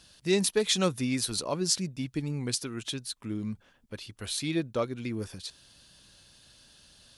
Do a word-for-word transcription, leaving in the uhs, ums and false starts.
The inspection of these was obviously deepening Mister Richard's gloom, but he proceeded doggedly with it.